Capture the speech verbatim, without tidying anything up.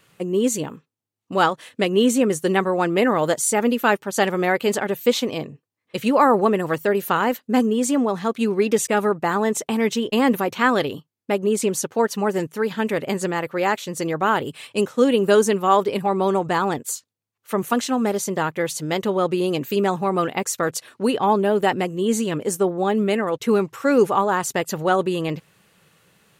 Magnesium. Well, magnesium is the number one mineral that seventy-five percent of Americans are deficient in. If you are a woman over thirty-five, magnesium will help you rediscover balance, energy, and vitality. Magnesium supports more than three hundred enzymatic reactions in your body, including those involved in hormonal balance. From functional medicine doctors to mental well-being and female hormone experts, we all know that magnesium is the one mineral to improve all aspects of well-being and